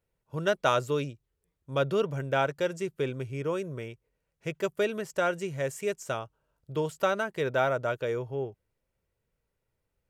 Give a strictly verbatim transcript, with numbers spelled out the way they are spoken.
हुन ताज़ो ई मधुर भंडारकर जी film heroine में हिक फ़िल्म स्टार जी हैसियत सां दोस्ताना किरदारु अदा कयो हो।